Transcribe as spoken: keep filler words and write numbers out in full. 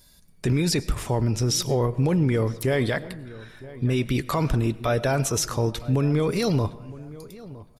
The music performances, or Munmyo Yeryak, may be accompanied by dances called Munmyo Ilmo.